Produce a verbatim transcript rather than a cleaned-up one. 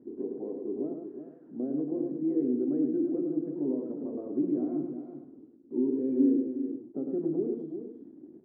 propostas lá, mas não consegui ainda. Mas quando você coloca a palavra I A, está é, tendo muitos